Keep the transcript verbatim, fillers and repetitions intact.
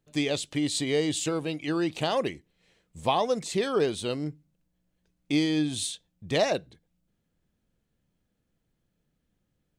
The S P C A serving Erie County. Volunteerism is dead.